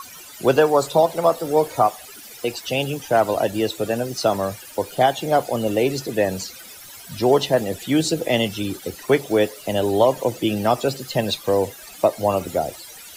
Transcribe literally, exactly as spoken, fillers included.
Whether it was talking about the World Cup, exchanging travel ideas for the end of the summer, or catching up on the latest events, George had an effusive energy, a quick wit, and a love of being not just a tennis pro, but one of the guys.